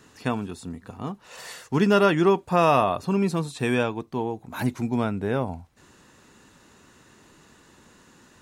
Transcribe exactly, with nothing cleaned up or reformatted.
어떻게 하면 좋습니까? 우리나라 유럽파 손흥민 선수 제외하고 또 많이 궁금한데요.